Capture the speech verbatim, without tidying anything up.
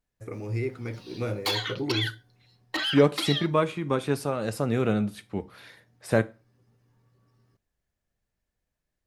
pra morrer, como é que. Mano, é cabuloso. Pior que sempre bate, bate essa, essa neura, né? Do tipo, será